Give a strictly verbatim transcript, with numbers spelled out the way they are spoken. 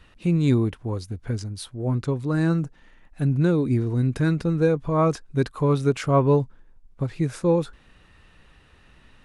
He knew it was the peasants' want of land, and no evil intent on their part, that caused the trouble, but he thought,